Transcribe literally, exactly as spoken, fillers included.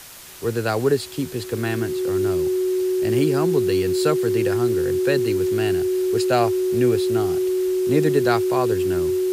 whether thou wouldest keep his commandments or no. And he humbled thee, and suffered thee to hunger, and fed thee with manna, which thou knewest not, neither did thy fathers know,